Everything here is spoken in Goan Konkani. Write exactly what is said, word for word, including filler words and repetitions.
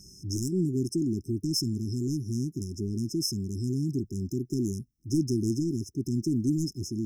जामनगरचे लखोटा संग्रहालय हे एक राजवाड्याचे संग्रहालयात रूपांतर केले, जे जडेजा राजपुतांचे निवास आशिल्ले.